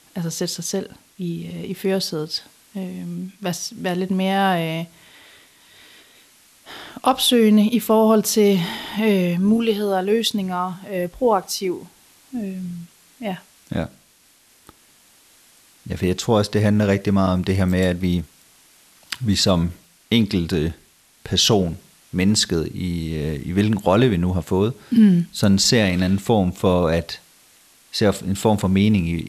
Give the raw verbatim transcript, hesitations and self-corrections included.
altså sætte sig selv i, øh, i førersædet. Øh, være, være lidt mere øh, opsøgende i forhold til øh, muligheder og løsninger, øh, proaktiv. Øh, ja. Ja. Ja, for jeg tror også, det handler rigtig meget om det her med, at vi, vi som enkelte person, mennesket, i, i hvilken rolle vi nu har fået, mm. sådan ser en anden form for at ser en form for mening i,